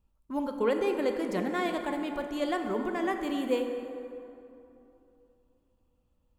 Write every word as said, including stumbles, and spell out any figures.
உங்க குழந்தைகளுக்கு ஜனநாயக கடமை பத்தியெல்லாம் ரொம்ப நல்லா தெரியுதே.